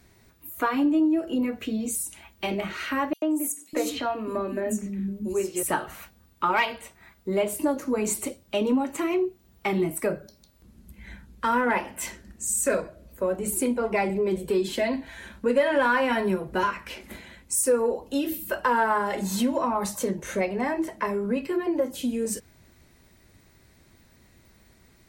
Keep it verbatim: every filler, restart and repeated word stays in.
finding your inner peace and having this special moment with yourself. All right, let's not waste any more time and let's go. All right, so for this simple guided meditation, we're gonna lie on your back. So if uh, you are still pregnant, I recommend that you use